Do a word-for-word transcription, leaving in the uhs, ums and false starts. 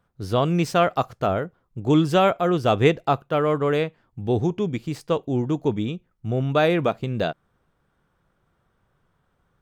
জন নিছাৰ আখটাৰ, গুলজাৰ আৰু জাভেদ আখটাৰৰ দৰে বহুতো বিশিষ্ট উৰ্দু কবি মুম্বাইৰ বাসিন্দা।